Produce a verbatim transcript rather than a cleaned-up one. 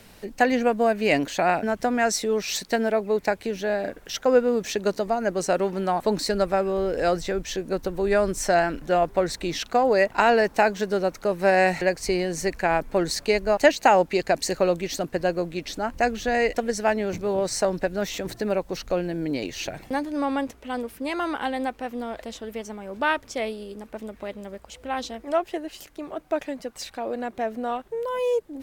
Ta liczba była większa, natomiast już ten rok był taki, że szkoły były przygotowane, bo zarówno funkcjonowały oddziały przygotowujące do polskiej szkoły, ale także dodatkowe lekcje języka polskiego. Też ta opieka psychologiczno-pedagogiczna, także to wyzwanie już było z całą pewnością w tym roku szkolnym mniejsze. Na ten moment planów nie mam, ale na pewno też odwiedzę moją babcię i na pewno pojedę na jakąś plażę. No przede wszystkim odpocząć od szkoły na pewno, no i